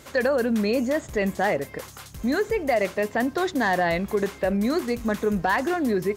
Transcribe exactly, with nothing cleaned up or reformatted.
ஒரு மேஜர் ஸ்ட்ரென்த்ஸா இருக்கு. Music director Santhosh Narayan கொடுத்த மியூசிக் மற்றும் பேக்ரவுண்ட் மியூசிக்